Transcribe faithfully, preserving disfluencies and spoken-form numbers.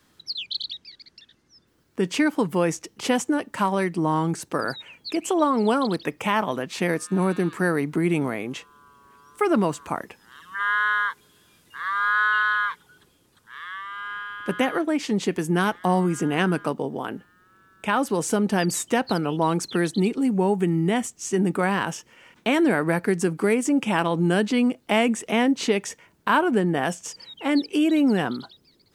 The cheerful-voiced chestnut-collared longspur gets along well with the cattle that share its northern prairie breeding range, for the most part. But that relationship is not always an amicable one. Cows will sometimes step on the longspur's neatly woven nests in the grass, and there are records of grazing cattle nudging eggs and chicks out of the nests and eating them.